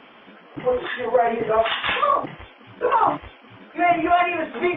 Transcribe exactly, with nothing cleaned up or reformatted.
Put shit right here, dog. Come on. Come on. You ain't, you ain't even speak.